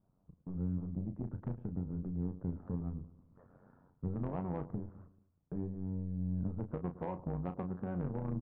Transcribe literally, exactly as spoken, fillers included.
וגיליתי את הכיף שבזה בלהיות סולן. וזה נורא נורא כיף. אז לצד הופעות כמו דאטה וכאלה,